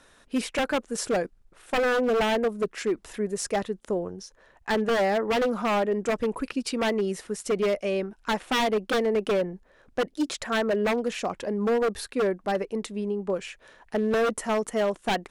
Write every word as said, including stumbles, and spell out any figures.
He struck up the slope, following the line of the troop through the scattered thorns, and there, running hard and dropping quickly to my knees for steadier aim, I fired again and again, but each time a longer shot and more obscured by the intervening bush, and no telltale thud